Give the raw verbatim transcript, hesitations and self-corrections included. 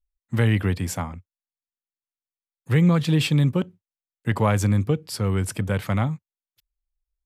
Very gritty sound. Ring modulation input requires an input, so we'll skip that for now.